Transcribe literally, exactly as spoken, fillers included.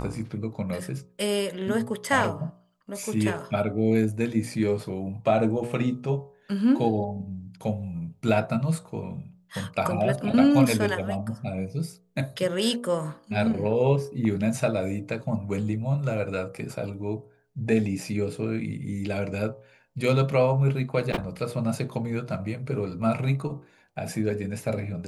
sé si tú lo conoces. Eh, lo he Un escuchado, pargo. lo he Sí, el escuchado. pargo es delicioso. Un pargo frito Ujú. con, con plátanos, con, con tajadas, Completo. Mm, patacones le suena rico. llamamos a esos. Qué rico. Mm. Arroz y una ensaladita con buen limón, la verdad que es algo delicioso y, y la verdad yo lo he probado muy rico allá. En otras zonas he comido también, pero el más rico ha sido allí en esta región